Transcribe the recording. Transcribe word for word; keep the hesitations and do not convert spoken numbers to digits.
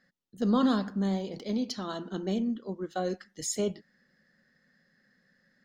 The monarch may at any time amend or revoke the said